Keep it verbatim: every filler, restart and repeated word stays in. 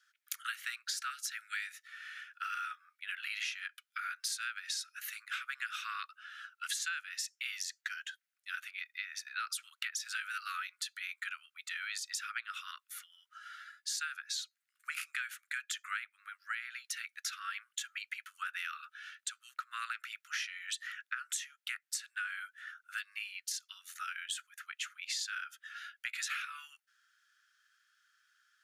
I think starting with um, you know, leadership and service, I think having a heart of service is good. You know, I think it is, that's what gets us over the line to being good at what we do, is, is having a heart for service. We can go from good to great when we really take the time to meet people where they are, to walk a mile in people's shoes, and to get to know the needs of those with which we serve. Because how